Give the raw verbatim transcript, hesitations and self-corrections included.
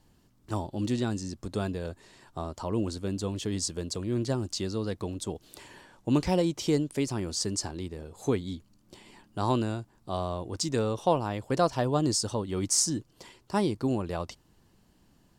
哦，我们就这样子不断的呃讨论五十分钟，休息十分钟，用这样的节奏在工作。我们开了一天非常有生产力的会议。然后呢，呃，我记得后来回到台湾的时候，有一次他也跟我聊天。